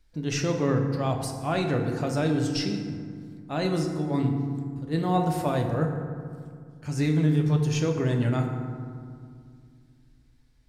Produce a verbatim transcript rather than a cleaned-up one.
the sugar drops either, because I was cheating. I was going, put in all the fibre, because even if you put the sugar in, you're not